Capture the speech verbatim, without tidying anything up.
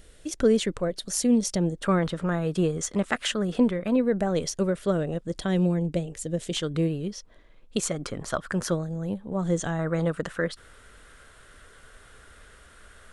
These police reports will soon stem the torrent of my ideas and effectually hinder any rebellious overflowing of the time-worn banks of official duties, he said to himself consolingly, while his eye ran over the first